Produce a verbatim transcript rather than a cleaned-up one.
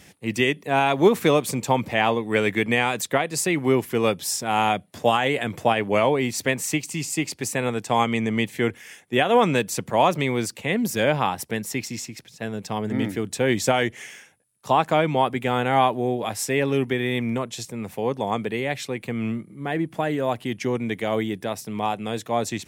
He did. Uh, Will Phillips and Tom Powell look really good. Now, it's great to see Will Phillips uh, play and play well. He spent sixty-six percent of the time in the midfield. The other one that surprised me was Cam Zurhaar spent sixty-six percent of the time in the mm. midfield too. So Clarko might be going, all right, well, I see a little bit of him, not just in the forward line, but he actually can maybe play like your Jordan De Goey, your Dustin Martin, those guys who